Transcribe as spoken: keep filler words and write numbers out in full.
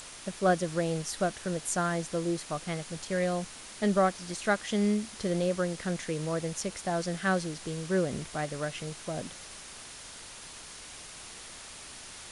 The floods of rain swept from its sides the loose volcanic material and brought destruction to the neighboring country, more than six thousand houses being ruined by the rushing flood.